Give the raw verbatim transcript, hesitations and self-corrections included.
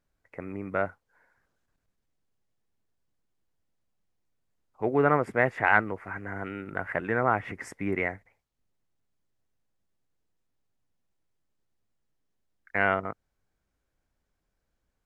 كان مين بقى؟ هو ده انا ما سمعتش عنه، فاحنا هنخلينا مع شكسبير يعني. اه.